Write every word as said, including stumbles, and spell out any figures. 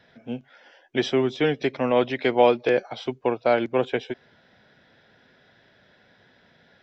le soluzioni tecnologiche volte a supportare il processo